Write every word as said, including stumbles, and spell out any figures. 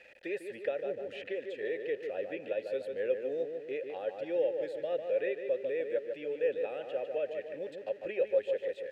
તે સ્વીકારવું મુશ્કેલ છે કે ડ્રાઇવિંગ લાયસન્સ મેળવવું એ આરટીઓ ઓફિસમાં દરેક પગલે વ્યક્તિઓને લાંચ આપવા જેટલું જ અપ્રિય હોઈ શકે છે.